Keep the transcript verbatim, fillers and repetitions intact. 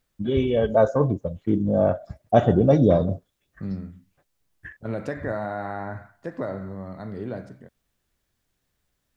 với uh, đa số thị phần phim uh, ở thời điểm bấy giờ nữa. Ừ. Nên là chắc uh, chắc là anh nghĩ là chắc